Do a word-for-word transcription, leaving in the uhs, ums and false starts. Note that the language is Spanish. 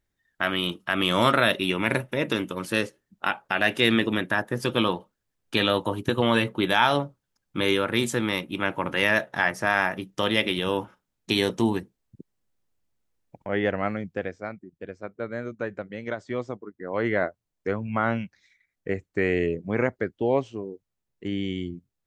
a mi, a mi honra y yo me respeto. Entonces, a- ahora que me comentaste eso, que lo, que lo cogiste como descuidado, me dio risa y me, y me acordé a, a esa historia que yo, que yo tuve. Oye, hermano, interesante, interesante anécdota y también graciosa porque, oiga, usted es un man este, muy respetuoso